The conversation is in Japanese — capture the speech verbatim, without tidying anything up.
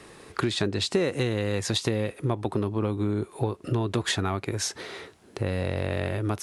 クリスチャンでして、えー、そして、まあ、僕のブログをの読者なわけです。で、まあ、